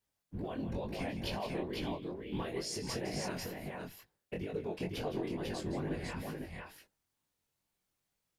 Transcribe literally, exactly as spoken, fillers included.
One bulk had Calgary, Calgary minus six and a half, and a half, and the other bulk had Calgary minus one and a half, one and a half.